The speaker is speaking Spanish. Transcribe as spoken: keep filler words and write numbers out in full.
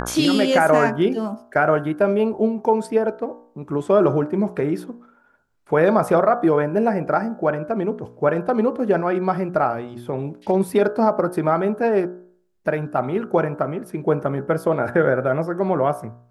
Dígame, Sí, Karol G. exacto. Karol G también un concierto, incluso de los últimos que hizo, fue demasiado rápido. Venden las entradas en cuarenta minutos. cuarenta minutos ya no hay más entradas y son conciertos aproximadamente de treinta mil, cuarenta mil, cincuenta mil personas. De verdad, no sé cómo lo hacen.